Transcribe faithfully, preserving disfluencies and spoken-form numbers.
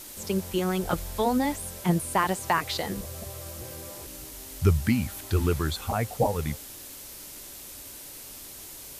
lasting feeling of fullness and satisfaction. The beef delivers high-quality